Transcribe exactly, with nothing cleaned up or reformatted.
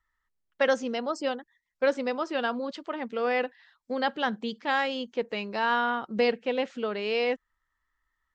pero sí me emociona, pero sí me emociona mucho, por ejemplo, ver una plantica y que tenga, ver que le florece